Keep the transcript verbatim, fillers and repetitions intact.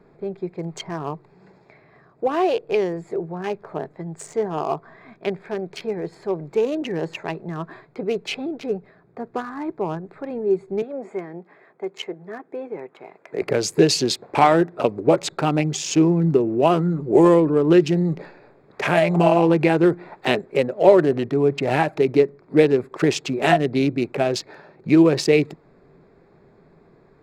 I think you can tell. Why is Wycliffe and Sill and Frontier so dangerous right now to be changing the Bible and putting these names in that should not be there, Jack? Because this is part of what's coming soon, the one world religion, tying them all together. And in order to do it, you have to get rid of Christianity, because U S A